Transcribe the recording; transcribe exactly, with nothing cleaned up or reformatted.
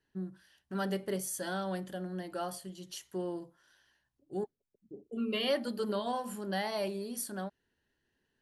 numa depressão, entra num negócio de tipo o, o medo do novo, né? E isso não.